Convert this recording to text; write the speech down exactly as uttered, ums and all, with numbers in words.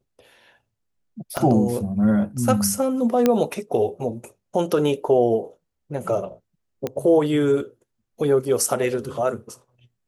あそうですよの、ね。うサクん。さんの場合はもう結構、もう本当にこう、なんか、こういう泳ぎをされるとかあるんですか？